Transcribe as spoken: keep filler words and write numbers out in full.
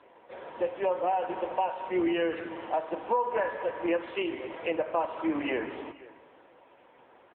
that you have had in the past few years as the progress that we have seen in the past few years.